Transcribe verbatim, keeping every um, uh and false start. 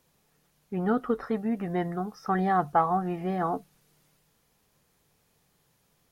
Une autre tribu du même nom sans lien apparent vivait en